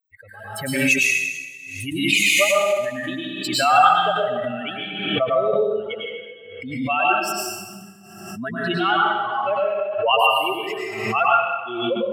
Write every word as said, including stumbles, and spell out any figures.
एकमाध्यमेषु विश्वनन्दी चिदानन्दभण्डारी प्रभोदय Deepali Manjunath Vasudev